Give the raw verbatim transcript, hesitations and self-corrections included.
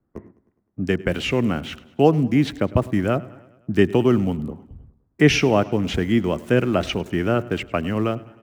de personas con discapacidad de todo el mundo. Eso ha conseguido hacer la sociedad española